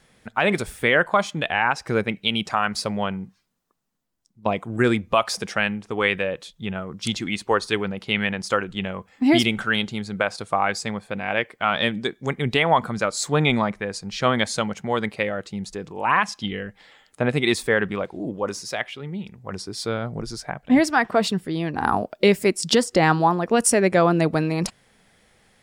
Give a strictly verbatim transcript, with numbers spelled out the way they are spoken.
I think it's a fair question to ask, because I think anytime someone like really bucks the trend the way that, you know, G two Esports did when they came in and started, you know, Here's- beating Korean teams in best of five, same with Fnatic. Uh, and th- when, when Daewon comes out swinging like this and showing us so much more than K R teams did last year, then I think it is fair to be like, ooh, what does this actually mean? What is this, uh, what is this happening? Here's my question for you now. If it's just Daewon, like let's say they go and they win the entire